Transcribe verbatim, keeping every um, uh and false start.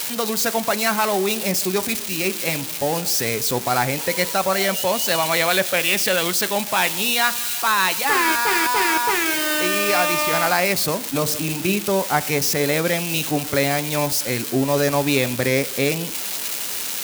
Dulce Compañía Halloween en Studio cincuenta y ocho en Ponce. So, para la gente que está por ahí en Ponce, vamos a llevar la experiencia de Dulce Compañía para allá. Y adicional a eso, los invito a que celebren mi cumpleaños el uno de noviembre en